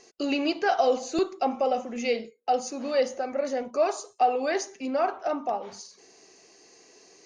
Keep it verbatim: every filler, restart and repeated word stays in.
Limita al sud amb Palafrugell, al sud-oest amb Regencós, a l'oest i nord amb Pals.